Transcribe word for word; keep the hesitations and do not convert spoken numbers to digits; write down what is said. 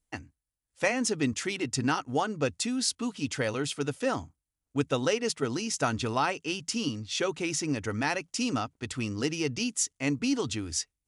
Fans have been treated to not one but two spooky trailers for the film, with the latest released on July eighteenth showcasing a dramatic team-up between Lydia Deetz and Beetlejuice